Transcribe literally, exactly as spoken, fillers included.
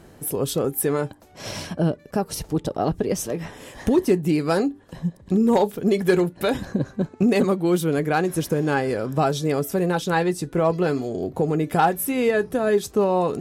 slušalcima. Uh, kako si putovala prije svega? Put je divan, nov, nigde rupe, nema gužve na granice, što je najvažnije. U stvari, naš najveći problem u komunikaciji je taj što